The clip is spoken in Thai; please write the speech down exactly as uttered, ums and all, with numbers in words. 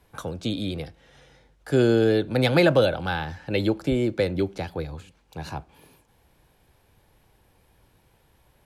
ของ จี อี เนี่ยคือมันยังไม่ระเบิดออกมาในยุคที่เป็นยุคแจ็คเวลช์นะครับ